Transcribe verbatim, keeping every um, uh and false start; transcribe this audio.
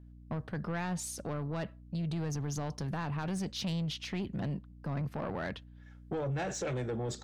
or progress, or what you do as a result of that? How does it change treatment going forward? Well, and that's certainly the most